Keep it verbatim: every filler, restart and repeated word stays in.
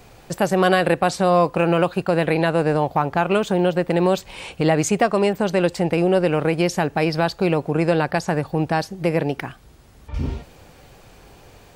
Esta semana el repaso cronológico del reinado de don Juan Carlos. Hoy nos detenemos en la visita a comienzos del ochenta y uno de los Reyes al País Vasco y lo ocurrido en la Casa de Juntas de Guernica.